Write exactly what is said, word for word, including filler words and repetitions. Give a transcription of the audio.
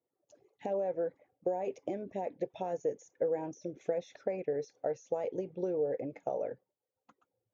However, bright impact deposits around some fresh craters are slightly bluer in color.